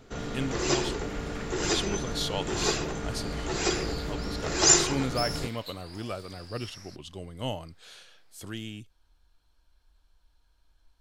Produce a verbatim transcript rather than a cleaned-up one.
in the post. As soon as I saw this, I said, help this guy. As soon as I came up and I realized and I registered what was going on, three